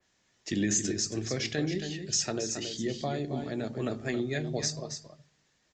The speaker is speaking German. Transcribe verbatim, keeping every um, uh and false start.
Die Liste ist unvollständig, es handelt sich hierbei um eine unabhängige Auswahl.